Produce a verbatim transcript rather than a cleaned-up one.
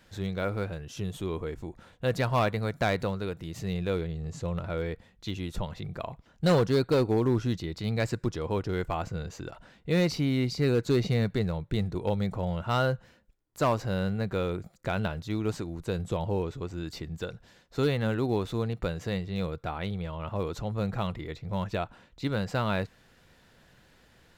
所以应该会很迅速的恢复。那这样的话一定会带动这个迪士尼乐园营收呢，还会继续创新高。那我觉得各国陆续解禁应该是不久后就会发生的事啊，因为其实这个最新的变种病毒 Omicron 它造成那个感染几乎都是无症状或者说是轻症，所以呢，如果说你本身已经有打疫苗，然后有充分抗体的情况下，基本上来